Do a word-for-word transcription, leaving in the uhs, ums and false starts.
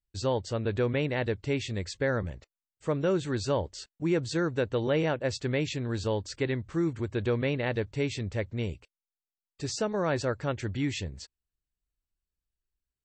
results on the domain adaptation experiment. From those results, we observe that the layout estimation results get improved with the domain adaptation technique. To summarize our contributions,